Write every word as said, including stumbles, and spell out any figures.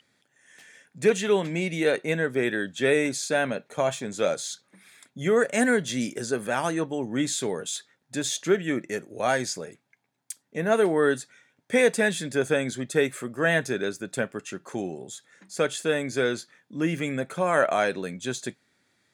Digital media innovator Jay Samit cautions us, "Your energy is a valuable resource. Distribute it wisely." In other words, pay attention to things we take for granted as the temperature cools, such things as leaving the car idling just to